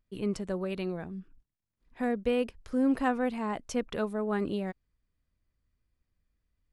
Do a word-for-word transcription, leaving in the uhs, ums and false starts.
into the waiting room. Her big, plume-covered hat tipped over one ear.